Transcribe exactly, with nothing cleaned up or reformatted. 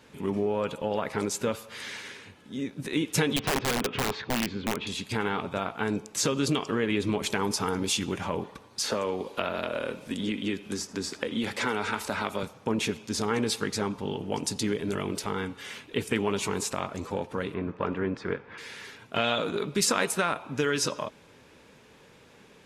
reward, all that kind of stuff. You, you, tend, you tend to end up trying to squeeze as much as you can out of that, and so there's not really as much downtime as you would hope. So uh, you, you, there's, there's, you kind of have to have a bunch of designers, for example, want to do it in their own time if they want to try and start incorporating the Blender into it. Uh, besides that, there is